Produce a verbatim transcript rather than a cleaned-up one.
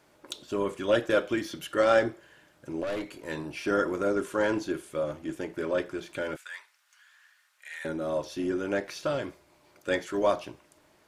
So if you like that, please subscribe and like and share it with other friends if uh, you think they like this kind of thing. And I'll see you the next time. Thanks for watching.